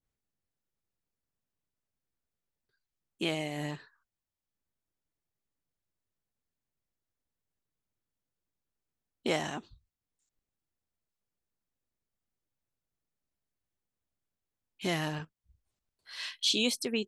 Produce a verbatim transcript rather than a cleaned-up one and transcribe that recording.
Yeah. Yeah. Yeah. She used to be